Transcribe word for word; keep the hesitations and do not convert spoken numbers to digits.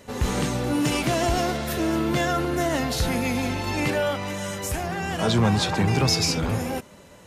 아주 많이 저도 힘들었었어요.